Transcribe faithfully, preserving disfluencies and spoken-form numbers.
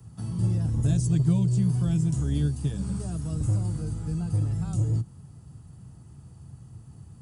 Yeah. That's the go-to present for your kid. Yeah, but it's all, they're not going to have it.